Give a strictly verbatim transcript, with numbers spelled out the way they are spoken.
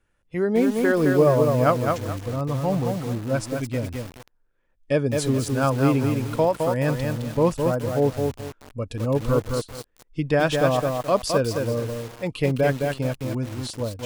He remained fairly well on the outward journey, but on the homeward we rested again. Evans, who was now leading, called for Anton, and both tried to hold him, but to no purpose. He dashed off, upset his load, and came back to camp with the sledge.